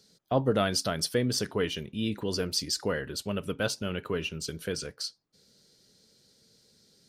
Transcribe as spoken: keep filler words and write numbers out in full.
Albert Einstein's famous equation E equals mc squared is one of the best-known equations in physics.